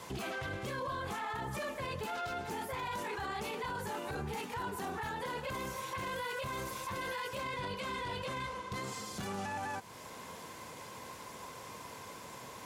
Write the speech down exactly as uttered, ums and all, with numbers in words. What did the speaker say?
You won't have to fake it, 'cause everybody knows a fruitcake comes around again and again and again, again, again.